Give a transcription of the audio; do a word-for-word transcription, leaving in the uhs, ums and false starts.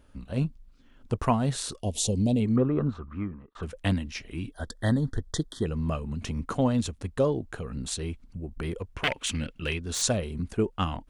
The price of so many millions of units of energy at any particular moment in coins of the gold currency would be approximately the same throughout